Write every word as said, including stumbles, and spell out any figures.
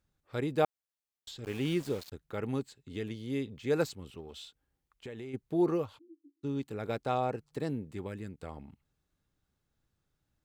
ہری داس ریلیز ٲسٕکھ کٔرمٕژ ییٚلہِ یہِ جیلس منٛز اوس، چلییہِ پوٗرٕ ہفتہٕ سۭتۍ لگاتار ترٛٮ۪ن دیوالین تام۔